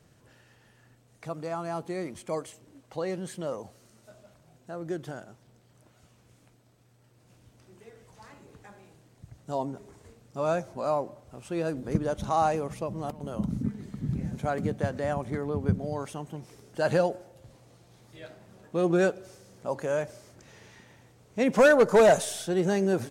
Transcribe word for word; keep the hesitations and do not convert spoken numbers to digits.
Come down out there, you can start playing in the snow. Have a good time. Very quiet. I mean. No, I'm not. All right. Well, I'll see. Maybe that's high or something. I don't know. Yeah. Try to get that down here a little bit more or something. Does that help? Yeah. A little bit. Okay. Any prayer requests? Anything that